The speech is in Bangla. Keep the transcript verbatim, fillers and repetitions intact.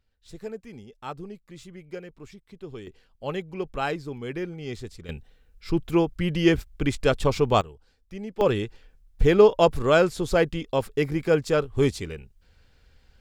সেখানে তিনি আধুনিক কৃষিবিজ্ঞানে প্রশিক্ষিত হয়ে অনেকগুলো প্রাইজ ও মেডেল নিয়ে এসেছিলেন। সূত্র পিডিএফ, পৃষ্ঠা ছশো বারো। তিনি পরে ফেলো of royal society of agriculture হয়েছিলেন।